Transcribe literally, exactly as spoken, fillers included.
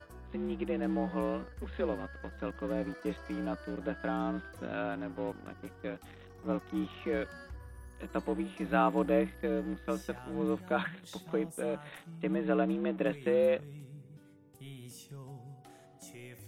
si nikdy nemohl usilovat o celkové vítězství na Tour de France nebo na těch velkých etapových závodech. Musel se v úvozovkách spokojit s těmi zelenými dresy.